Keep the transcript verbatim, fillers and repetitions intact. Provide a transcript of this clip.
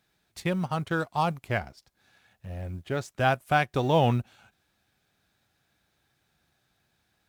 Tim Hunter Oddcast. And just that fact alone